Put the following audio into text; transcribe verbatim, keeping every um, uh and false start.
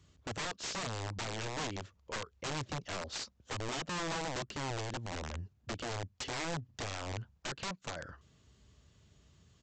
Without saying by your leave or anything else, the leathery-looking native woman began tearing down our campfire.